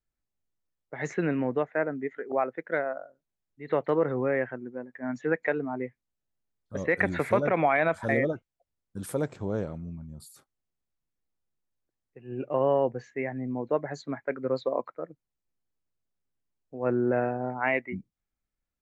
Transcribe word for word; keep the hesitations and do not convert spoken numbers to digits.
بحس ان الموضوع فعلا بيفرق. وعلى فكره دي تعتبر هوايه، خلي بالك انا نسيت اتكلم عليها، بس اه، هي كانت في فتره الفلك. معينه في خلي بالك، حياتي. الفلك هواية عموما يا اسطى. ال- اه بس يعني الموضوع بحسه محتاج دراسه اكتر، ولا عادي؟